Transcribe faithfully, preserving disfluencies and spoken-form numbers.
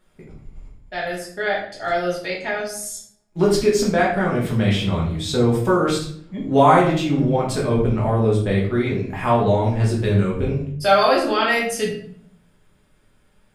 That is correct. Arlo's Bakehouse. Let's get some background information on you. So first, why did you want to open Arlo's Bakery, and how long has it been open? So I've always wanted to